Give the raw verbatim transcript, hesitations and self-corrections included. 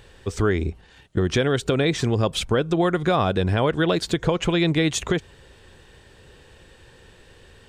Three, your generous donation will help spread the word of God and how it relates to culturally engaged Christians.